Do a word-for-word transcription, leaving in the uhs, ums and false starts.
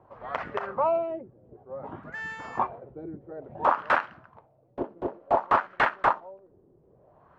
Stand by. That's right. That's better than trying to